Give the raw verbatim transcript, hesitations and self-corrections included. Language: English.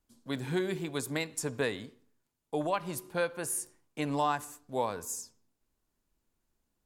with who he was meant to be or what his purpose in life was.